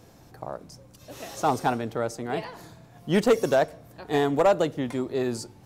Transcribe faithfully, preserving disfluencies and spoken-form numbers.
cards. Okay. Sounds kind of interesting, right? Yeah. You take the deck, okay. and what I'd like you to do is